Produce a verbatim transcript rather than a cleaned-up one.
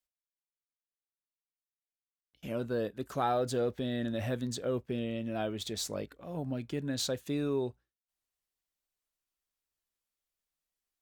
you know, the, the clouds open and the heavens open, and I was just like, oh my goodness, I feel